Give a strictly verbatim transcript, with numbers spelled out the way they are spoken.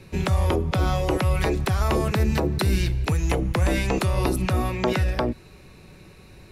Know about rolling down in the deep when your brain goes numb, yeah.